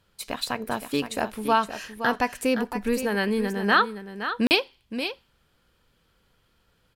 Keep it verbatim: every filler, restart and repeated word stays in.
super charte graphique, tu vas pouvoir impacter beaucoup plus, nanani, nanana. Mais, mais,